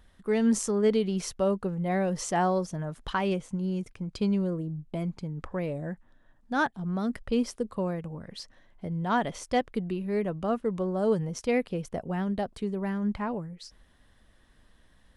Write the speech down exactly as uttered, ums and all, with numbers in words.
Grim solidity spoke of narrow cells and of pious knees continually bent in prayer. Not a monk paced the corridors, and not a step could be heard above or below in the staircase that wound up to the round towers.